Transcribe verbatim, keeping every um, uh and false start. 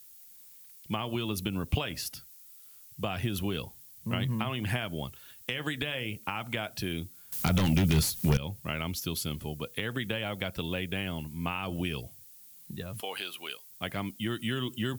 My will has been replaced by his will, right? Mm-hmm. I don't even have one. Every day I've got to, I don't do this well, right? I'm still sinful, but every day I've got to lay down my will yeah. for his will. Like I'm, you're, you're, you're